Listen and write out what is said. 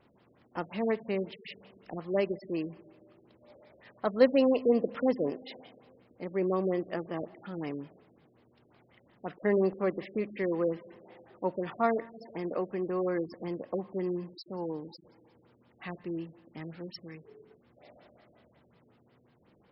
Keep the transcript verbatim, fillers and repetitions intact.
of heritage, of legacy, of living in the present, every moment of that time, of turning toward the future with open hearts and open doors and open souls. Happy anniversary.